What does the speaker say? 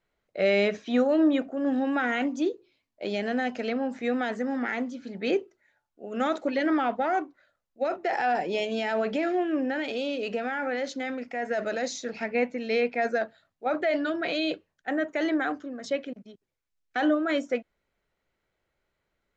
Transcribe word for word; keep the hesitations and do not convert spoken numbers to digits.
آه، في يوم يكونوا هم عندي، يعني انا اكلمهم في يوم اعزمهم عندي في البيت ونقعد كلنا مع بعض، وابدا أ- يعني اواجههم ان انا ايه يا جماعه بلاش نعمل كذا، بلاش الحاجات اللي هي كذا، وابدا ان هم ايه انا اتكلم معاهم في المشاكل دي. هل هم يستجيبوا؟